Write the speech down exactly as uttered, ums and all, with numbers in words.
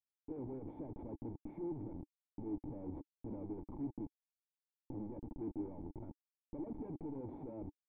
you know, have sex like with children because, you know, they're creepy and get creepy all the time. But let's get to this, uh,